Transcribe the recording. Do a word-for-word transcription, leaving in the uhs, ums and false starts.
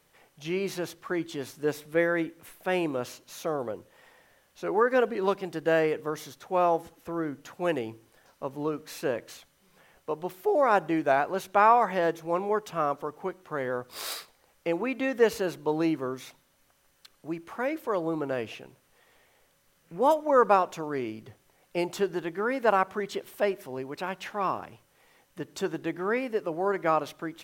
Jesus preaches this very famous sermon. So we're going to be looking today at verses twelve through twenty of Luke six. But before I do that, let's bow our heads one more time for a quick prayer. And we do this as believers. We pray for illumination. What we're about to read, and to the degree that I preach it faithfully, which I try, the, to the degree that the Word of God is preached